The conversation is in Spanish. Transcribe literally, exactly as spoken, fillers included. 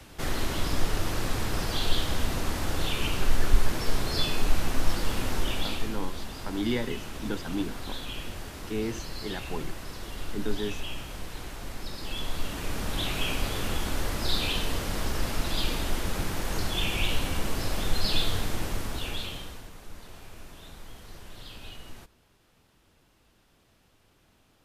Ante los familiares y los amigos, ¿no? Que es el apoyo. Entonces,